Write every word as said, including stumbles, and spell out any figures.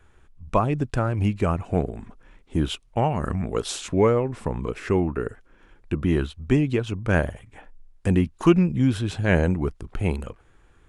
By the time he got home, his arm was swelled from the shoulder to be as big as a bag, and he couldn't use his hand with the pain of it.